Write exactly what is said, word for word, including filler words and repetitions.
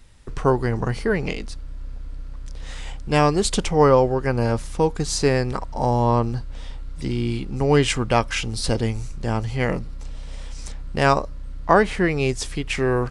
program our hearing aids. Now in this tutorial we're going to focus in on the noise reduction setting down here. Now our hearing aids feature